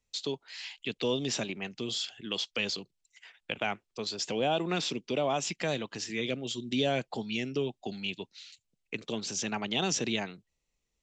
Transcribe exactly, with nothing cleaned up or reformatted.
yo todos mis alimentos los peso, ¿verdad? Entonces te voy a dar una estructura básica de lo que sería, digamos, un día comiendo conmigo. Entonces, en la mañana serían